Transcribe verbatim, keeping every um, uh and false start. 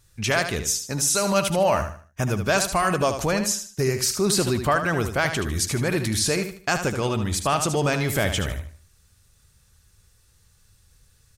jackets, and so much more. And the best part about Quince, they exclusively partner with factories committed to safe, ethical, and responsible manufacturing.